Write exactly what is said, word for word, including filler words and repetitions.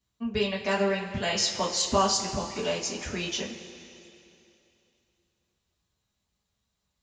being a gathering place for the sparsely populated region.